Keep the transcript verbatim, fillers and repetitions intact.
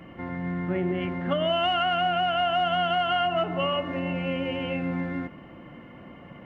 When they call